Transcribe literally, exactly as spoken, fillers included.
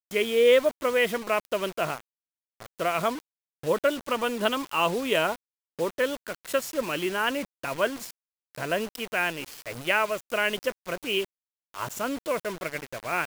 अद्य एव प्रवेशं प्राप्तवन्तः। अत्र अहं होटेल् प्रबन्धनम् आहूय होटेल् कक्षस्य मलिनानि टवल्स्, कलङ्कितानि शय्यावस्त्राणि च प्रति असन्तोषं प्रकटितवान्।